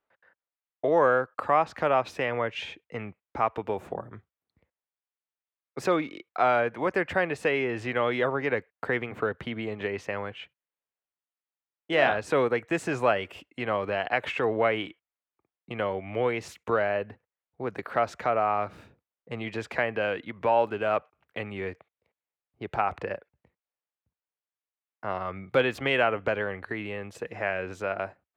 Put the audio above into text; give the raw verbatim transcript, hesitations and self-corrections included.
or cross-cut-off sandwich in poppable form. So, uh, what they're trying to say is, you know, you ever get a craving for a P B and J sandwich? Yeah, yeah. So like this is like, you know, that extra white, you know, moist bread with the crust cut off, and you just kind of you balled it up and you you popped it. Um, but it's made out of better ingredients. It has uh,